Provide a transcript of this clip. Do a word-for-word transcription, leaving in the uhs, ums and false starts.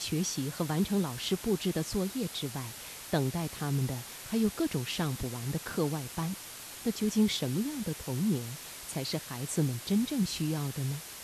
学习和完成老师布置的作业之外，等待他们的还有各种上不完的课外班。那究竟什么样的童年才是孩子们真正需要的呢？